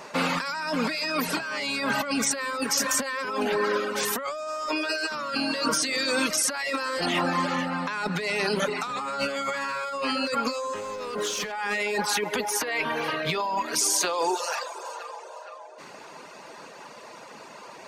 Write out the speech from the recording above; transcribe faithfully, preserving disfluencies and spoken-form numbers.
I've been flying from town to town, from London to Taiwan. I've been all around the globe trying to protect your soul.